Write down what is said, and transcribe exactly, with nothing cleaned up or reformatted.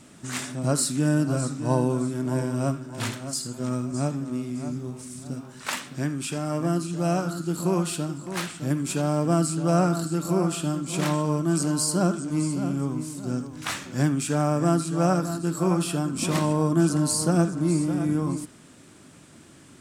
پس که در آینه هم عکس قمر میافتد. امشب از بخت خوشم، امشب از بخت خوشم شانه ز سر میافتد. امشب از بخت خوشم شانه ز سر میافتد.